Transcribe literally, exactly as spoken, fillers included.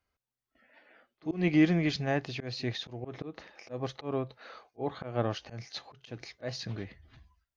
Түүнийг ирнэ гэж найдаж байсан их сургуулиуд, лабораториуд уурхайгаар орж танилцах хүч чадал байсангүй.